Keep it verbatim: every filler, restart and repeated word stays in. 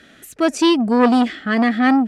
त्यसपछि गोली हानाहान